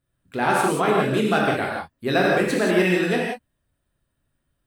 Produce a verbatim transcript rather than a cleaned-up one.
Class ரூமா இல்ல மீன் மார்க்கெட்டா? எல்லாரும் பெஞ்ச் மேல ஏறி நில்லுங்க.